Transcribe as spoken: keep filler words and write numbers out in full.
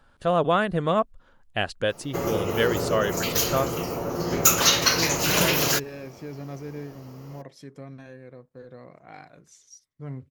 Shall I wind him up? Asked Betsy, feeling very sorry for TikTok. Si es una serie con humorcito negro, pero ah, es un